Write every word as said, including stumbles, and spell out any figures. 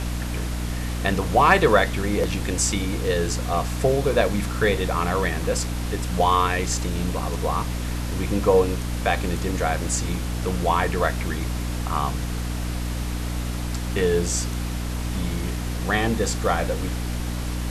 And the Y directory, as you can see, is a folder that we've created on our RAM disk. It's Y, Steam, blah, blah, blah. And we can go in, back into Dim Drive and see the Y directory um, is the RAM disk drive that we've